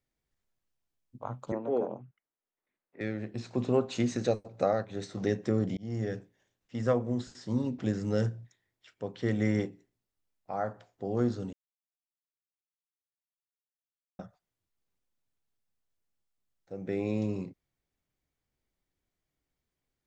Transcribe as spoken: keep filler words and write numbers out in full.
Que, Bacana, pô, cara. eu escuto notícias de ataque, já estudei a teoria, fiz alguns simples, né? Tipo aquele Arp Poison. Também